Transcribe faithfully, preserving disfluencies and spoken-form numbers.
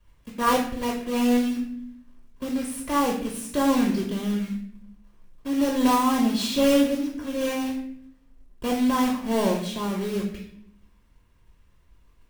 bright like rain, when the skype is stoned again, when the lawn is shaven clear, then my whole shall reappear.